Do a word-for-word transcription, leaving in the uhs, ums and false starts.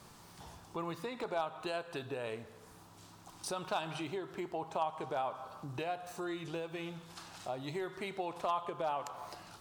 When we think about debt today, sometimes you hear people talk about debt-free living. Uh, you hear people talk about